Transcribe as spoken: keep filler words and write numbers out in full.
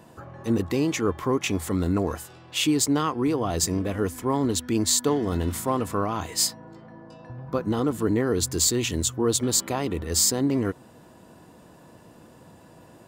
And the danger approaching from the north, she is not realizing that her throne is being stolen in front of her eyes. But none of Rhaenyra's decisions were as misguided as sending her